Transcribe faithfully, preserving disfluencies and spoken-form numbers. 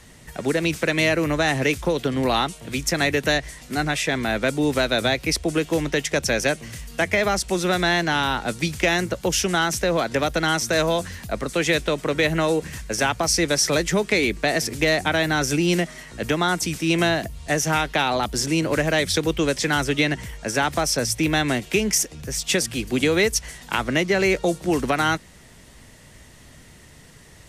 a bude mít premiéru nové hry Code nula. Více najdete na našem webu w w w tečka kisspublikum tečka c z. Také vás pozveme na víkend osmnáctého a devatenáctého protože to proběhnou zápasy ve sledge hokeji. P S G Arena Zlín, domácí tým S H K Lab Zlín odehraje v sobotu ve třináct hodin zápas s týmem Kings z Českých Budějovic a v neděli o půl dvanáct